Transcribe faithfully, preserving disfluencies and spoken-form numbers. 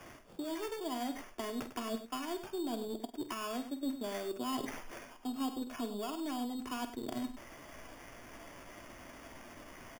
Here he was spent by far too many of the hours of his married life, and had become well known and popular.